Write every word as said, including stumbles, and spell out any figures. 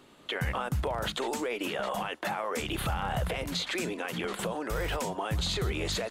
On Barstool Radio on Power eighty-five and streaming on your phone or at home on Sirius at